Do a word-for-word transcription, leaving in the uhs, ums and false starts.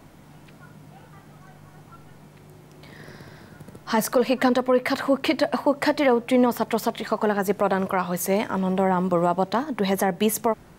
high school শিক্ষান্ত পৰীক্ষাত সুখ্যাতিৰে উত্তীৰ্ণ ছাত্ৰ ছাত্ৰীসকলক আজি প্ৰদান কৰা হৈছে আনন্দ ৰাম বৰুৱা বঁটা দুহেজাৰ বিশ